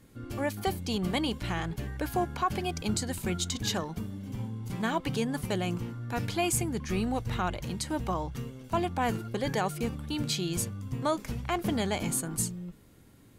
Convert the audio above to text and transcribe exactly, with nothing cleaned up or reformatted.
or a fifteen minute pan before popping it into the fridge to chill. Now begin the filling by placing the Dream Whip powder into a bowl, followed by the Philadelphia cream cheese, milk and vanilla essence.